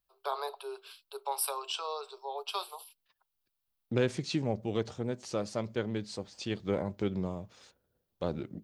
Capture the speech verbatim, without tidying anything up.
permettre de, de penser à autre chose, de voir autre chose, non? Ben effectivement, pour être honnête, ça, ça me permet de sortir de, un peu de ma, bah, de,